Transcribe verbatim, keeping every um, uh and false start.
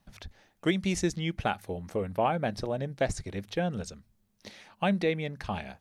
Greenpeace's new platform for environmental and investigative journalism. I'm Damien Kaya,